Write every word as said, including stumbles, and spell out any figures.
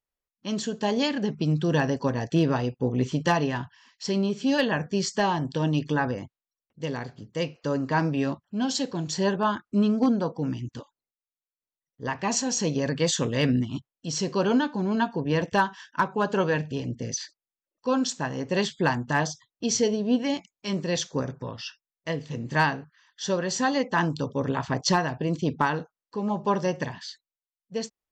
En su taller de pintura decorativa y publicitaria se inició el artista Antoni Clavé. Del arquitecto, en cambio, no se conserva ningún documento. La casa se yergue solemne y se corona con una cubierta a cuatro vertientes. Consta de tres plantas y se divide en tres cuerpos. El central sobresale tanto por la fachada principal como por detrás.